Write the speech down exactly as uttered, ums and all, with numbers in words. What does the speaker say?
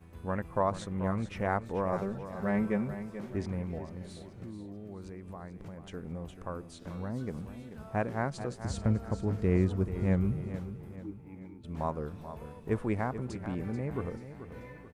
run across some young chap or other, Rangan, his name was, who was a vine planter in those parts, and Rangan had asked us to spend a couple of days with him and his mother if we happened to be in the neighborhood.